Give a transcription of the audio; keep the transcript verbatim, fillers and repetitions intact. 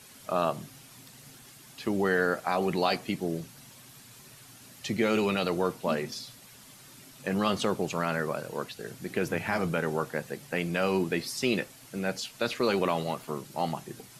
um, to where I would like people to go to another workplace and run circles around everybody that works there because they have a better work ethic. They know, they've seen it. And that's that's really what I want for all my people.